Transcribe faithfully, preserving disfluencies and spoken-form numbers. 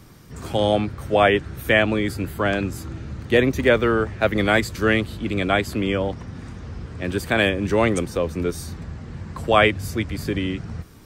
calm, quiet, families and friends getting together, having a nice drink, eating a nice meal, and just kind of enjoying themselves in this quiet, sleepy city